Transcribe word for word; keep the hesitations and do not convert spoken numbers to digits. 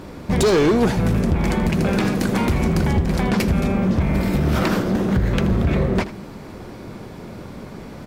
do.